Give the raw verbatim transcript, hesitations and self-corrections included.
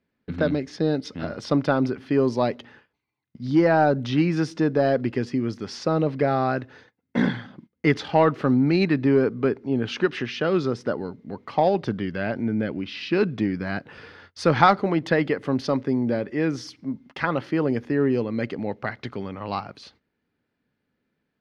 if mm-hmm. that makes sense. Yeah. Uh, sometimes it feels like, yeah, Jesus did that because he was the Son of God. It's hard for me to do it, but you know, Scripture shows us that we're we're called to do that, and then that we should do that. So how can we take it from something that is kind of feeling ethereal and make it more practical in our lives?